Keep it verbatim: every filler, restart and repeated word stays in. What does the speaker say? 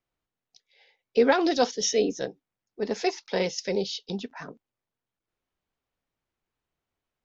He rounded off the season with a fifth-place finish in Japan.